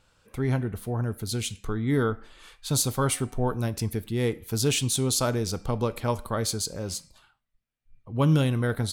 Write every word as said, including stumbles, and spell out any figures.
three hundred to four hundred physicians per year since the first report in nineteen fifty-eight. Physician suicide is a public health crisis as one million Americans